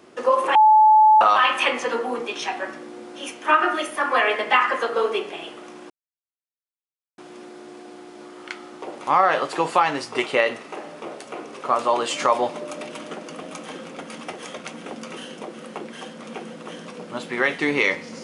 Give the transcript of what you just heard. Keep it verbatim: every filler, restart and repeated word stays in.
to go find uh. I tend to the wounded, Shepard. He's probably somewhere in the back of the loading bay. Alright, let's go find this dickhead. Caused all this trouble. Must be right through here.